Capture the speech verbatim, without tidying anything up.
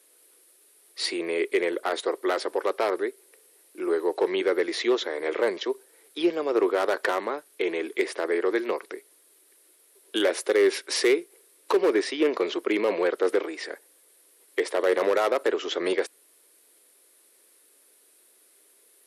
cine en el Astor Plaza por la tarde, luego comida deliciosa en el rancho y en la madrugada cama en el Estadero del Norte. Las tres C, como decían con su prima muertas de risa. Estaba enamorada, pero sus amigas